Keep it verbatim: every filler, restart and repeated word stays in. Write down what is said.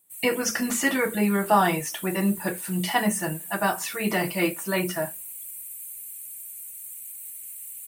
It was considerably revised with input from Tennyson about three decades later.